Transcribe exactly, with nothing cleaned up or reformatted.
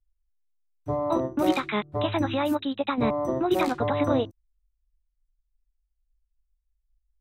お、森田か。今朝の試合も聞いてたな。森田のことすごい。